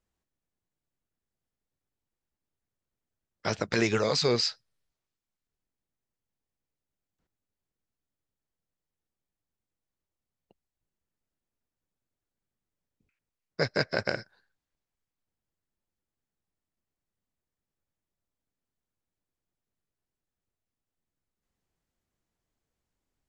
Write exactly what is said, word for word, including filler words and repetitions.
Hasta peligrosos.